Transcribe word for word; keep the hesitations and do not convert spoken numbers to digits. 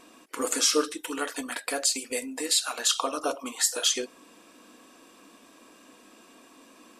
Professor titular de Mercats i Vendes a l'Escola d'Administració.